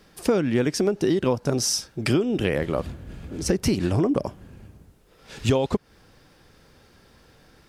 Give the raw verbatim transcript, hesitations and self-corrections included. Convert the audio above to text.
följer liksom inte idrottens grundregler. Säg till honom då. Jag kom...